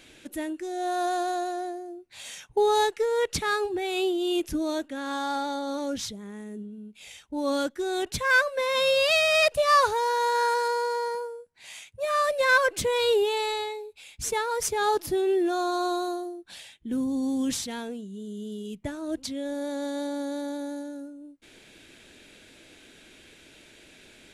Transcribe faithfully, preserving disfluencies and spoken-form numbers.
赞歌，我歌唱每一座高山，我歌唱每一条河，袅袅炊烟，小小村落，路上一道辙。